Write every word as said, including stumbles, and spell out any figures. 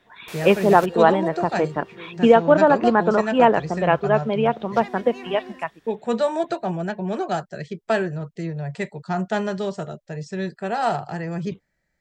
Es el habitual en esta fecha. Y de acuerdo a la climatología, las temperaturas medias son bastante frías en casi こう子供とかもなんか物があったら引っ張るのっていうのは結構簡単な動作だったりするから、あれはひ